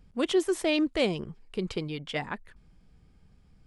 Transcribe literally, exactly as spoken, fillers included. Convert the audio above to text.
"Which is the same thing," continued Jack.